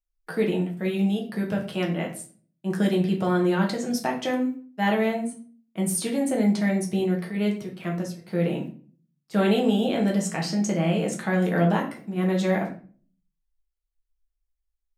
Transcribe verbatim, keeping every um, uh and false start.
recruiting for a unique group of candidates, including people on the autism spectrum, veterans, and students and interns being recruited through campus recruiting. Joining me in the discussion today is Carly Erlbeck, Manager of